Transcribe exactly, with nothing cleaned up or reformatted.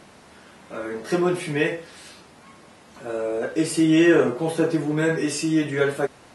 euh, une très bonne fumée. Euh, essayez, euh, constatez vous-même, essayez du alpha